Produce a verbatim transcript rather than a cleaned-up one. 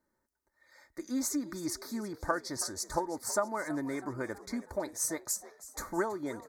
The E C B's Q E purchases totaled somewhere in the neighborhood of two point six trillion